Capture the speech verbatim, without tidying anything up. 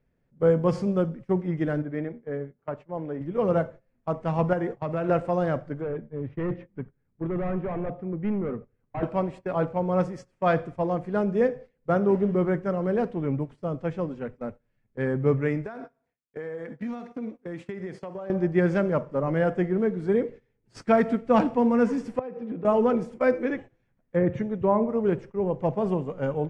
Basın da çok ilgilendi benim e, kaçmamla ilgili olarak. Hatta haber haberler falan yaptık, e, şeye çıktık. Burada daha önce anlattığımı bilmiyorum. Alpan işte Alpan Maras istifa etti falan filan diye. Ben de o gün böbrekten ameliyat oluyorum. dokuz tane taş alacaklar e, böbreğinden. E, bir baktım e, şey diye sabahleyin de diyazem yaptılar. Ameliyata girmek üzereyim. Sky Türk'te Alpan Maras istifa etti diyor. Daha ulan istifa etmedik. E, çünkü Doğan grubuyla Çukurova papaz oldu. E,